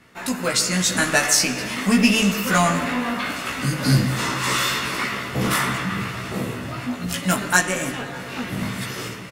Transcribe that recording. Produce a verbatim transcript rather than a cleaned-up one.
Two questions and that's it. We begin from... no, at the end.